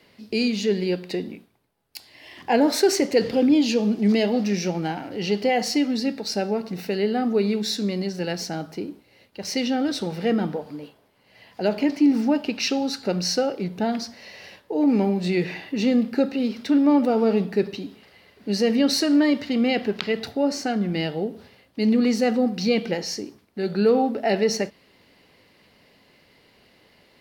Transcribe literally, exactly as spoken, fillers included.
Et je l'ai obtenu. Alors ça, c'était le premier jour, numéro du journal. J'étais assez rusée pour savoir qu'il fallait l'envoyer au sous-ministre de la Santé, car ces gens-là sont vraiment bornés. Alors quand ils voient quelque chose comme ça, ils pensent « Oh mon Dieu, j'ai une copie, tout le monde va avoir une copie. » Nous avions seulement imprimé à peu près trois cents numéros, mais nous les avons bien placés. Le Globe avait sa